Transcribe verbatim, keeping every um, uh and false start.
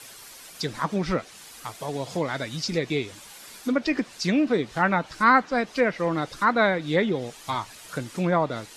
警察故事啊，包括后来的一系列电影。那么这个警匪片呢，它在这时候呢，它的也有啊很重要的